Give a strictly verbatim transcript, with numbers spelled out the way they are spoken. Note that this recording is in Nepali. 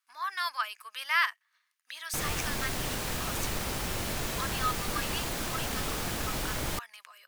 म नभएको बेला मेरो साइकलमा निलो खस्यो अनि अब मैले पैदल पर्ने भयो।